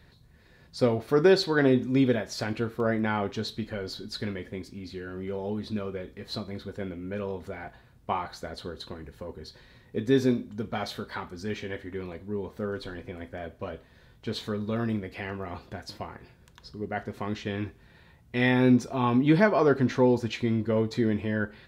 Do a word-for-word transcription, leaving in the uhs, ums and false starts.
So for this, we're going to leave it at center for right now, just because it's going to make things easier. And you'll always know that if something's within the middle of that box, that's where it's going to focus. It isn't the best for composition if you're doing like rule of thirds or anything like that, but just for learning the camera, that's fine. So we'll go back to function. And um, you have other controls that you can go to in here.